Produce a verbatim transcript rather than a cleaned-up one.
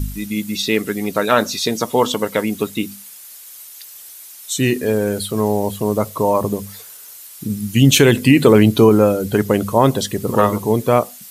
di, di, di sempre di un italiano, anzi senza forse, perché ha vinto il titolo. Sì, eh, sono, sono d'accordo. Vincere il titolo, ha vinto il, il three point contest, che per quello che conta